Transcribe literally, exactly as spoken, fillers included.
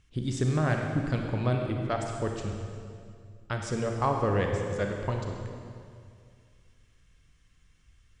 He is a man who can command a vast fortune, and Senor Alvarez is at the point of